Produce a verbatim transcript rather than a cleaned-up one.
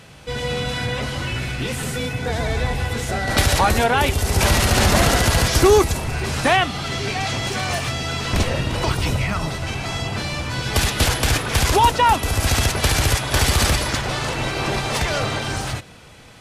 On your right! Shoot them! Fucking hell! Watch out!